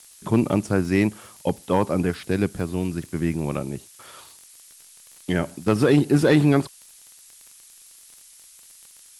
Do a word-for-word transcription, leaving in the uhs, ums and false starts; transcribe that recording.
Sekundenanzahl sehen, ob dort an der Stelle Personen sich bewegen oder nicht. Ja, das ist eigentlich, ist eigentlich ein ganz